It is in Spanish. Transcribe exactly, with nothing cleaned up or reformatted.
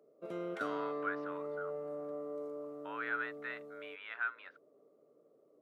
No, pues, socio. Obviamente, mi vieja, mi esposa.